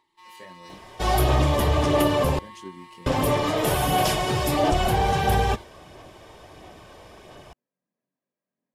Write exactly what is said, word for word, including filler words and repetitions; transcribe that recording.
family. Eventually became.